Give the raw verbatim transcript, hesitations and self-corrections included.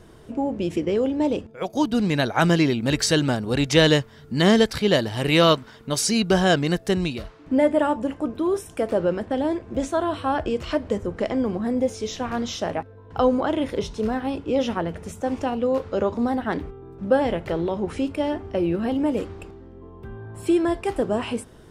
بفيديو الملك. عقود من العمل للملك سلمان ورجاله نالت خلالها الرياض نصيبها من التنمية. نادر عبد القدوس كتب مثلا: بصراحة يتحدث كأنه مهندس يشرح عن الشارع أو مؤرخ اجتماعي يجعلك تستمتع له رغما عنه. بارك الله فيك أيها الملك. فيما كتب حسين